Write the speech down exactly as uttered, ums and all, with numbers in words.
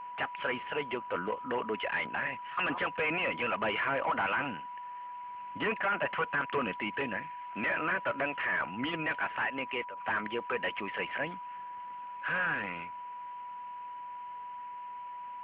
จับใส่ใส่ยกตัวโลโลโดยจะไอ้ได้มันจังเป็นเนี่ยยังละใบหายอ้อดาลันยังการแต่ช่วยตามตัวหนึ่งตีตัวไหนเนี่ยน่าจะดังถามมีเนี่ยกระสายเนี่ยเกตตามเยอะไปได้ช่วยใส่ใส่ให้